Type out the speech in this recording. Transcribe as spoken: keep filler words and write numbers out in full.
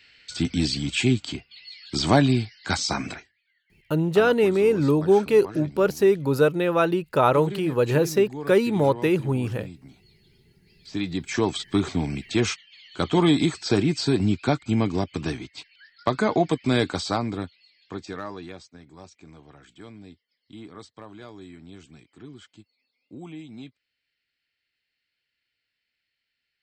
из ячейки звали Кассандрой. अनजाने में लोगों के ऊपर से गुजरने वाली कारों की वजह से कई मौतें हुई हैं. Среди пчел вспыхнул мятеж, который их царица никак не могла подавить. Пока опытная Кассандра протирала ясные глазки новорожденной и расправляла ее нежные крылышки, улей не